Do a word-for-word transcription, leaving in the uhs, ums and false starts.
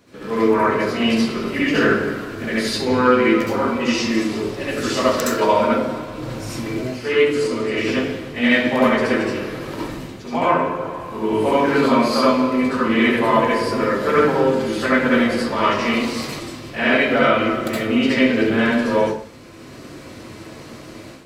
The road ordinance means for the future and explore the important issues of infrastructure development, trade facilitation, and connectivity. Tomorrow, we will focus on some creative topics that are critical to strengthening supply chains, adding value, and meeting the demands of